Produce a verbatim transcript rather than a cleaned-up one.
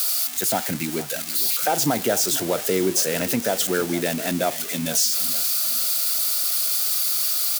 it's not going to be with them. That's my guess as to what they would say. And I think that's where we then end up in this